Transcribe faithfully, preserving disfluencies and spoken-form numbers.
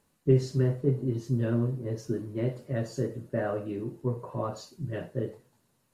This method is known as the net asset value or cost method.